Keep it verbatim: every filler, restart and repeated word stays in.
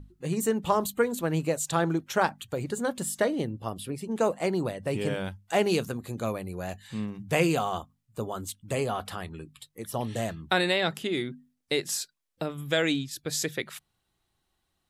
he's in Palm Springs when he gets time loop trapped, but he doesn't have to stay in Palm Springs. He can go anywhere. They yeah. can. Any of them can go anywhere. Mm. They are the ones. They are time looped. It's on them. And in A R Q, it's a very specific